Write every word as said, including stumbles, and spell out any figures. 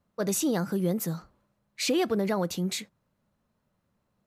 我的信仰和原则，谁也不能让我停止。